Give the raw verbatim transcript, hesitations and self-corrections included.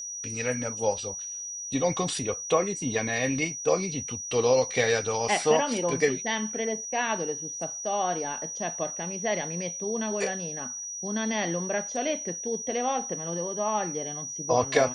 finire nervoso. Ti do un consiglio, togliti gli anelli, togliti tutto l'oro che hai Eh, addosso, però mi rompi perché sempre le scatole su sta storia, e cioè, porca miseria, mi metto una eh, collanina, un anello, un braccialetto e tutte le volte me lo devo togliere, non si può ho andare